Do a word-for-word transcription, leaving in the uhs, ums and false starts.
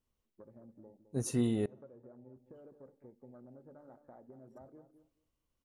por ejemplo. Sí, Me parecía muy chévere porque como al menos era en la calle, en el barrio,